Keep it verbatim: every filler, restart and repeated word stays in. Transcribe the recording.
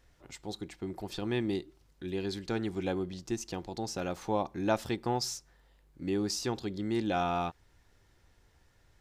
je pense que tu peux me confirmer, mais les résultats au niveau de la mobilité, ce qui est important, c'est à la fois la fréquence, mais aussi, entre guillemets, la...